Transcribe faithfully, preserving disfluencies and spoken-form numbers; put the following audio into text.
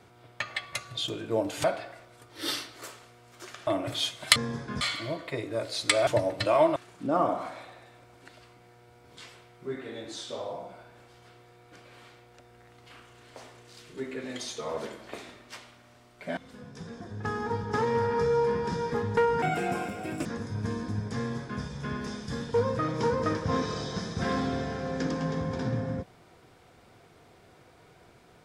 so they don't fat on us. Okay, that's that fall down. Now we can install we can install it. Okay.